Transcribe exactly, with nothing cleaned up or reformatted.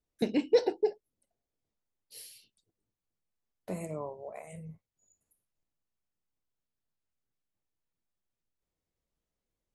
Pero bueno,